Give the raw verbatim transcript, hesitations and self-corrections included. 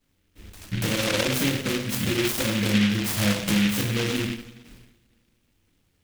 There are also films based on them which have been similarly